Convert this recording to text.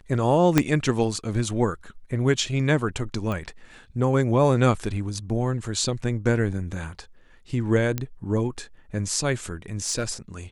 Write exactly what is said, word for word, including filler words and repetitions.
in all the intervals of his work, in which he never took delight, knowing well enough that he was born for something better than that, he read, wrote, and ciphered incessantly.